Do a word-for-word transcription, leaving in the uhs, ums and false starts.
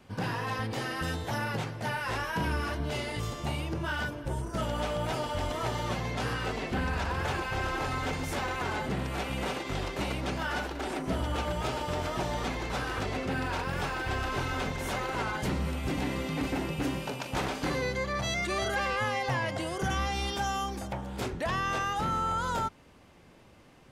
Banyak katanya timang burung, makan sari timang burung, makan sari. Jurai lah jurai long daun.